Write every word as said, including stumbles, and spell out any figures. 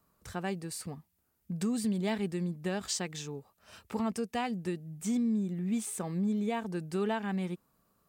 travail de soins. douze milliards et demi d'heures chaque jour, pour un total de dix mille huit cents milliards de dollars américains.